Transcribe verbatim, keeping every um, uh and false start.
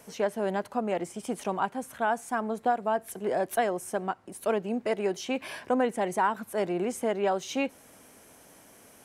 ასევე ნათქვამი არის ისიც, რომ ათას ცხრაას სამოცდაოთხ წელს, სწორედ იმ პერიოდში, რომელიც არის აღწერილი სერიალში